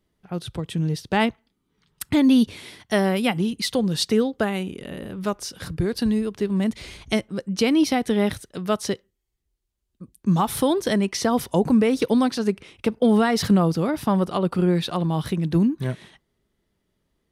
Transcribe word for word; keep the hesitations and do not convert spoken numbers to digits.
autosportjournalisten bij. En die, uh, ja, die stonden stil bij uh, wat gebeurt er nu op dit moment. En Jenny zei terecht wat ze maf vond. En ik zelf ook een beetje. Ondanks dat ik... Ik heb onwijs genoten hoor. Van wat alle coureurs allemaal gingen doen. Ja.